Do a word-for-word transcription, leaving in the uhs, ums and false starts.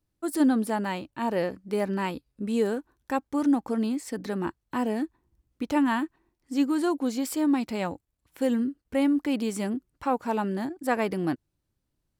जोनोम जानाय आरो देरनाय, बियो कापुर नखरनि सोद्रोमा आरो बिथाङा जिगुजौ गुजिसे मायथाइयाव फिल्म प्रेम कैदिजों फाव खालामनो जागायदोंमोन।